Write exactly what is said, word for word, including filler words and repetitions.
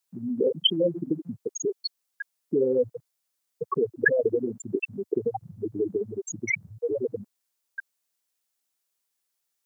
eventually the emphasis. So, of course, we have an exhibition, we could have an exhibition relevant